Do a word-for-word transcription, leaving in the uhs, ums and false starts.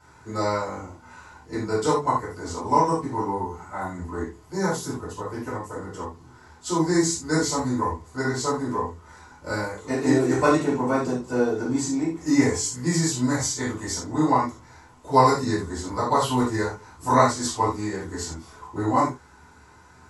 In the, in the job market, there's a lot of people who are unemployed. They have students, but they cannot find a job. So there's, there's something wrong. There is something wrong. Uh, and your party can provide that, uh, the missing link? Yes, this is mass education. We want quality education. The password here for us is quality education. We want